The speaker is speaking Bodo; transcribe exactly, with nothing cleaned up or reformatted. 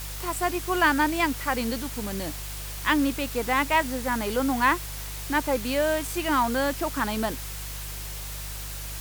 थासारिखौ लानानै आं थारैनो दुखु मोनो। आंनि पेकेटआ गाज्रि जानायल' नङा, नाथाय बेयो सिगाङावनो खेवखानायमोन!